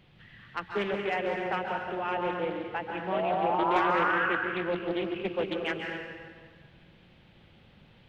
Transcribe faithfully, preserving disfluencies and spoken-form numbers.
a quello che è lo stato attuale del patrimonio immobiliare e successivo turistico di Miami.